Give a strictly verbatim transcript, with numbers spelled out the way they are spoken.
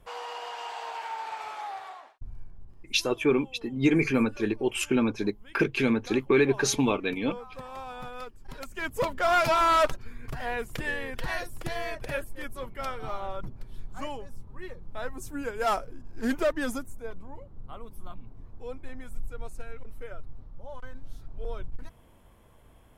İşte atıyorum işte yirmi kilometrelik, otuz kilometrelik, kırk kilometrelik böyle bir kısmı var deniyor. Es geht zum Karat! Es geht, es geht, es geht zum Karat! So, Hype is real, ja. Hinter mir sitzt der Drew. Hallo zusammen. Und neben mir sitzt der Marcel und fährt. Moin. Moin.